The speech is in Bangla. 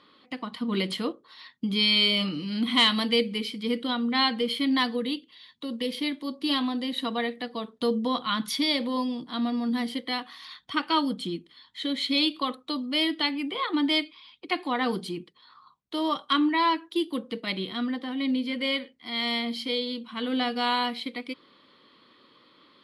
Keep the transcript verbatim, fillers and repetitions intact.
একটা কথা বলেছো যে উম, হ্যাঁ, আমাদের দেশে যেহেতু আমরা দেশের নাগরিক, তো দেশের প্রতি আমাদের সবার একটা কর্তব্য আছে এবং আমার মনে হয় সেটা থাকা উচিত। সো সেই কর্তব্যের তাগিদে আমাদের এটা করা উচিত। তো আমরা কি করতে পারি? আমরা তাহলে নিজেদের আহ, সেই ভালো লাগা সেটাকে